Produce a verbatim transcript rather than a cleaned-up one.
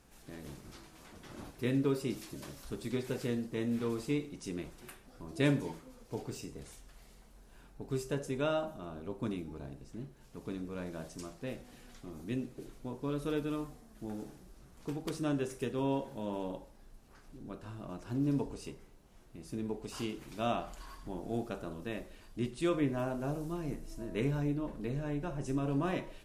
伝道師いちめい、卒業した伝道師いちめい、全部牧師です。牧師たちがろくにんぐらいですね。ろくにんぐらいが集まって、うん、これそれぞれの副牧師なんですけど、担任牧師、主任牧師がもう多かったので、日曜日になる前ですね、礼拝の礼拝が始まる前、